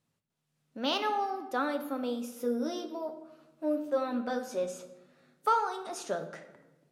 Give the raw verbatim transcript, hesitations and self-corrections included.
Manuel died from a cerebral thrombosis following a stroke.